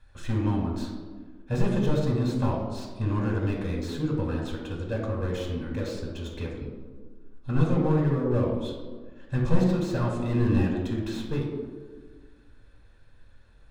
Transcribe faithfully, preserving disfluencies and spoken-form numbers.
a few moments, as if adjusting his thoughts in order to make a suitable answer to the declaration our guest had just given. Another warrior arose and placed himself in an attitude to speak.